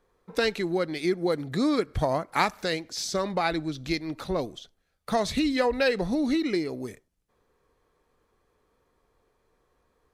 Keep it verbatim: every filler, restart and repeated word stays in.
think it wasn't it wasn't good part. I think somebody was getting close. Cause he your neighbor, who he live with.